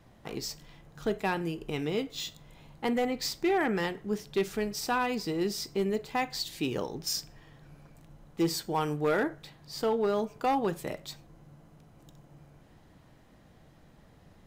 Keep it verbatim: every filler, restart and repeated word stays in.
Click on the image and then experiment with different sizes in the text fields. This one worked, so we'll go with it.